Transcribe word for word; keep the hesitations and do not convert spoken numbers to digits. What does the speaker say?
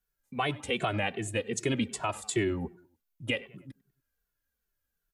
My take on that is that it's going to be tough to get